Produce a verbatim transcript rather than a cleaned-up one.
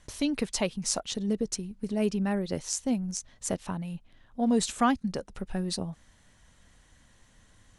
"Think of taking such a liberty with Lady Meredith's things," said Fanny, almost frightened at the proposal.